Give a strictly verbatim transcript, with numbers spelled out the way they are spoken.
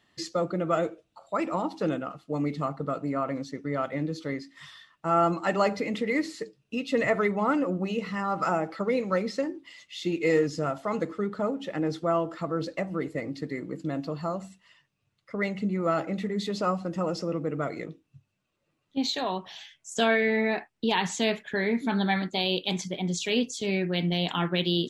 spoken about quite often enough when we talk about the yachting and super yacht industries. Um, I'd like to introduce each and every one. We have uh, Karine Rayson. She is uh, from the Crew Coach and as well covers everything to do with mental health. Karine, can you uh, introduce yourself and tell us a little bit about you? Yeah, sure. So, yeah, I serve crew from the moment they enter the industry to when they are ready